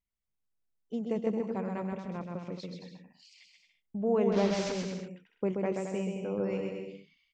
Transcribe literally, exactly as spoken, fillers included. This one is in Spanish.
Intente buscar una persona profesional. Vuelva al centro, vuelva al centro de,